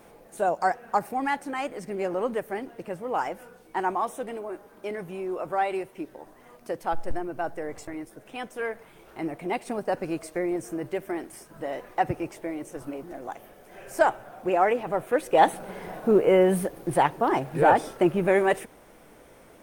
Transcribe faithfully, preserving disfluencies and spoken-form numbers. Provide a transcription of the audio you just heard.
So our, our format tonight is going to be a little different because we're live, and I'm also going to interview a variety of people to talk to them about their experience with cancer and their connection with Epic Experience and the difference that Epic Experience has made in their life. So we already have our first guest, who is Zach Bai. Yes. Zach, thank you very much.